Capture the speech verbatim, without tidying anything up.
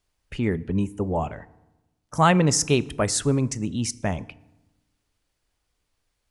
peered beneath the water. Kleiman escaped by swimming to the east bank.